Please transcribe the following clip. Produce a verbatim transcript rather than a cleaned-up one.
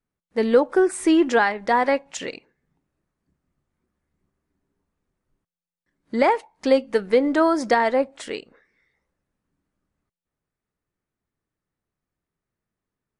the local C drive directory. Left-click the Windows directory.